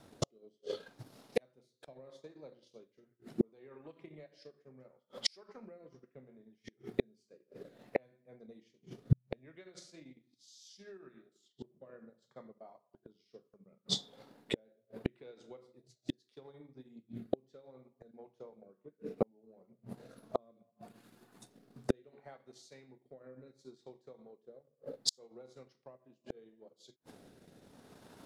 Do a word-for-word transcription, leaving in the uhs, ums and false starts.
at the Colorado State Legislature, where they are looking at short-term rentals. Short-term rentals are becoming an issue in the state and, and the nation. And you're going to see serious requirements come about because of short-term rentals. Okay? Because what's it's it's killing the hotel and, and motel market, number one. Um, they don't have the same requirements as hotel motel. So residential properties pay what six